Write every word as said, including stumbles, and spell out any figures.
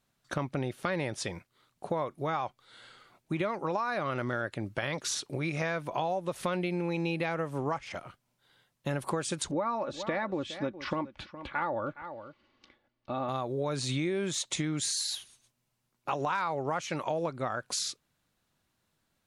company financing. Quote, well, we don't rely on American banks. We have all the funding we need out of Russia. And, of course, it's well established that Trump Tower uh, was used to s- allow Russian oligarchs